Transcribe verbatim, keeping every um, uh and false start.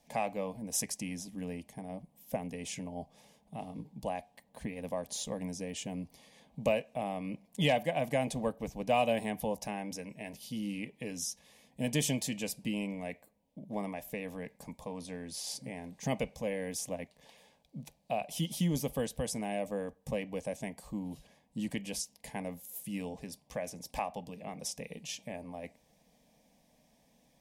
Chicago in the sixties, really kind of foundational um, Black creative arts organization. But um, yeah, I've got, I've gotten to work with Wadada a handful of times, and, and he is, in addition to just being like one of my favorite composers and trumpet players, like uh, he he was the first person I ever played with, I think, who you could just kind of feel his presence palpably on the stage, and like